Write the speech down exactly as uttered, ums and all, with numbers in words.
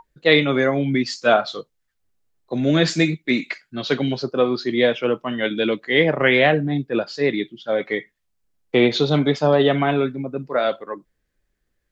que ahí nos dieron un vistazo, como un sneak peek, no sé cómo se traduciría eso al español, de lo que es realmente la serie. Tú sabes que, que eso se empieza a llamar en la última temporada, pero